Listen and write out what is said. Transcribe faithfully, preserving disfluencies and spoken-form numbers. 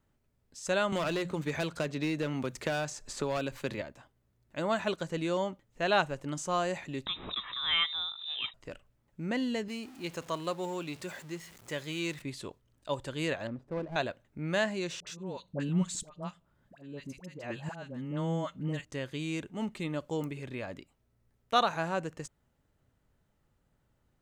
السلام عليكم في حلقة جديدة من بودكاست سوالف في الريادة. عنوان حلقة اليوم ثلاثة نصائح لتغير. ما الذي يتطلبه لتحدث تغيير في سوق أو تغيير على مستوى العالم؟ ما هي الشروط المسبقة التي تجعل هذا النوع من التغيير ممكن يقوم به الريادي؟ طرح هذا التساؤل